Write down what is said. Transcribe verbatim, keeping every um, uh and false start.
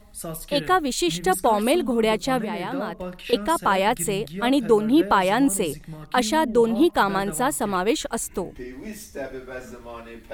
एका विशिष्ट पॉमेल घोड्याच्या व्यायामात एका पायाचे आणि दोन्ही पायांचे अशा दोन्ही कामांचा समावेश असतो.